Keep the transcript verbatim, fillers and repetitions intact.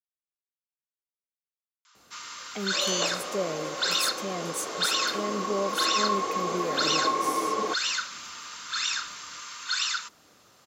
And to this day, it stands as Anne Wolf's only career loss.